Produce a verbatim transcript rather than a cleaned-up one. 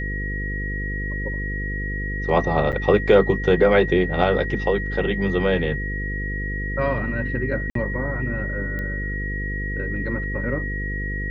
سمعت ح- حضرتك كنت جامعة ايه؟ انا عارف اكيد حضرتك خريج من زمان يعني. اه انا خريج ألفين وأربعة. انا آه، من جامعه القاهره.